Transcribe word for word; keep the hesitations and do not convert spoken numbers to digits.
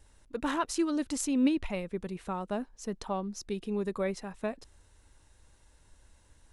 "But perhaps you will live to see me pay everybody, father," said Tom, speaking with a great effort.